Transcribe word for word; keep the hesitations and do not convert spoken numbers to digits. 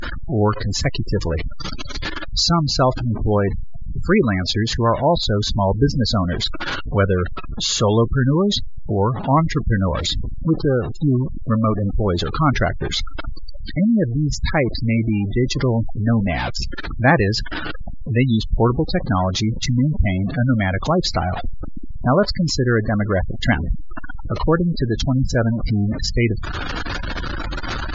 or consecutively. Some self-employed freelancers who are also small business owners, whether solopreneurs or entrepreneurs, with a few remote employees or contractors. Any of these types may be digital nomads. That is, they use portable technology to maintain a nomadic lifestyle. Now let's consider a demographic trend. According to the twenty seventeen State of